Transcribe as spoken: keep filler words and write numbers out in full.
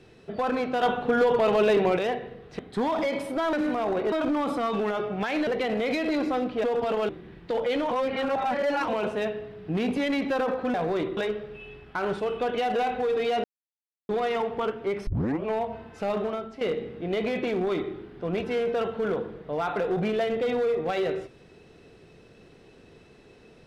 ઉપરની તરફ ખુલ્લો પરવલય મળે છે। જો x ના વર્ગમાં હોય નો સહગુણક માઈનસ એટલે કે નેગેટિવ સંખ્યા પરવલય તો એનો એનો પહેલા મળશે નીચેની તરફ ખુલ્લા હોય। આનું શોર્ટકટ યાદ રાખવું હોય તો યાદ જો અહીંયા ઉપર x નો સહગુણક છે એ નેગેટિવ હોય તો નીચેની તરફ ખુલ્લો। હવે આપણે ઊભી લાઈન કઈ હોય y અક્ષ